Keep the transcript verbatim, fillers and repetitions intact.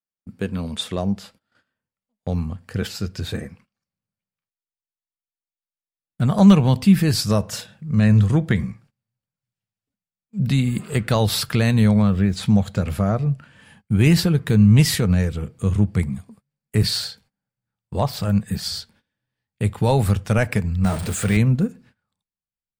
binnen ons land om christen te zijn. Een ander motief is dat mijn roeping, die ik als kleine jongen reeds mocht ervaren, wezenlijk een missionaire roeping is, was en is. Ik wou vertrekken naar de vreemde